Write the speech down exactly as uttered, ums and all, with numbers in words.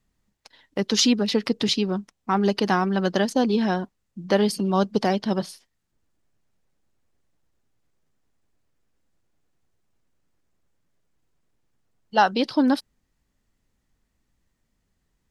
توشيبا، شركة توشيبا عاملة كده، عاملة مدرسة ليها تدرس المواد بتاعتها بس. لا، بيدخل نفس.